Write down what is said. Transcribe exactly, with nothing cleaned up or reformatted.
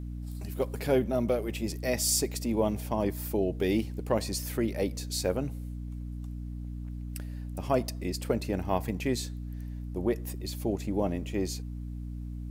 You've got the code number, which is S six one five four B. The price is three eight seven. The height is twenty and a half inches. The width is forty-one inches.